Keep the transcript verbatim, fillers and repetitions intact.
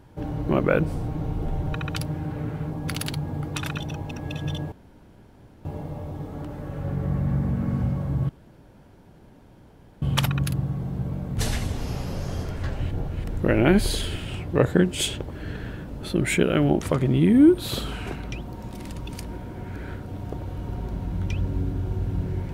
My bad. Very nice. Records. Some shit I won't fucking use.